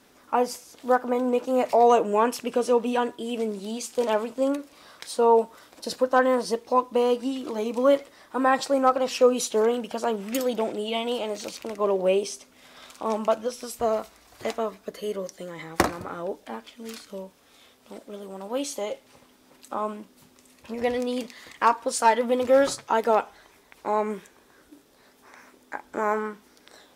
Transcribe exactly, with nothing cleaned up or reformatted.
I recommend making it all at once because it will be uneven yeast and everything. So just put that in a Ziploc baggie, label it. I'm actually not going to show you stirring because I really don't need any and it's just going to go to waste. Um, but this is the type of potato thing I have when I'm out actually, so don't really want to waste it. Um, you're going to need apple cider vinegars. I got um, um,